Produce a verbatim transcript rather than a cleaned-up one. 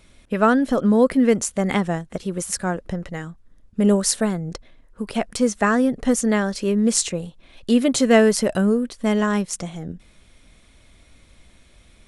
Ivan felt more convinced than ever that he was the Scarlet Pimpernel, Milor's friend, who kept his valiant personality a mystery, even to those who owed their lives to him.